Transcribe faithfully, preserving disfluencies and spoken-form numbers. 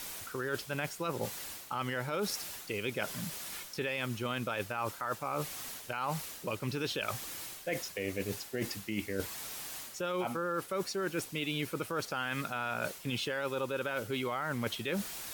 career to the next level. I'm your host, David Gutman. Today I'm joined by Val Karpov. Val, welcome to the show. Thanks, David. It's great to be here. So um, for folks who are just meeting you for the first time, uh, can you share a little bit about who you are and what you do?